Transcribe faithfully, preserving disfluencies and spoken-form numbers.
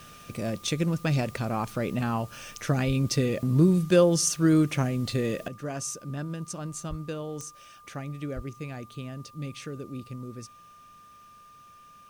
A chicken with my head cut off right now, trying to move bills through, trying to address amendments on some bills, trying to do everything I can to make sure that we can move as